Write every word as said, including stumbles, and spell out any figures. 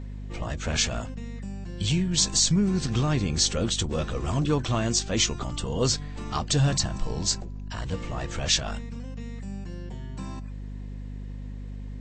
Apply pressure. Use smooth gliding strokes to work around your client's facial contours, up to her temples, and apply pressure.